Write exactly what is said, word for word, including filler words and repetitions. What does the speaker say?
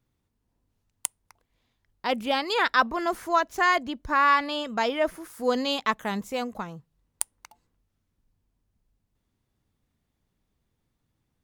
Aduane a abonofoɔ taa di paa ne bayerɛ fufuo ne akranteɛ nkwan.